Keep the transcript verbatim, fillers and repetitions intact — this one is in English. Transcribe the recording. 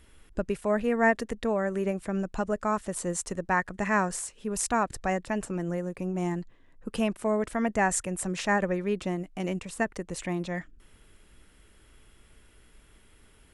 But before he arrived at the door leading from the public offices to the back of the house, he was stopped by a gentlemanly-looking man, who came forward from a desk in some shadowy region and intercepted the stranger.